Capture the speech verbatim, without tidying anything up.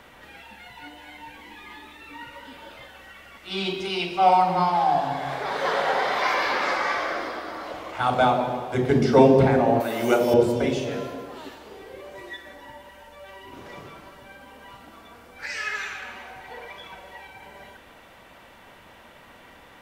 E T phone home. How about the control panel on a U F O spaceship?